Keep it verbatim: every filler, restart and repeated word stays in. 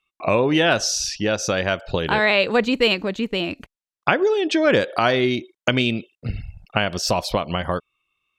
Oh, yes. Yes, I have played it. All right. What'd you think? What'd you think? I really enjoyed it. I I mean, I have a soft spot in my heart